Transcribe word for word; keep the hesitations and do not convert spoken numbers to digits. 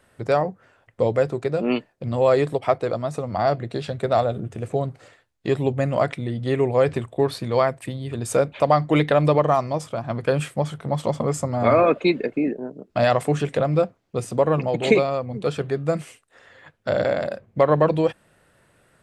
بتاعه، البوابات وكده، امم. ان هو يطلب، حتى يبقى مثلا معاه ابلكيشن كده على التليفون يطلب منه اكل يجيله لغايه الكرسي اللي هو قاعد فيه في الاستاد. طبعا كل الكلام ده بره عن مصر، يعني احنا ما بنتكلمش في مصر، كمصر اصلا لسه ما اه اكيد اكيد. آه. ما يعرفوش الكلام ده، بس بره الموضوع اكيد. ده منتشر جدا. آه بره برضو